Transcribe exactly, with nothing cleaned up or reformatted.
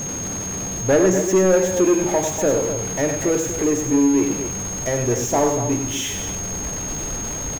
Balestier Student Hostel, Empress Place Building, and the South Beach.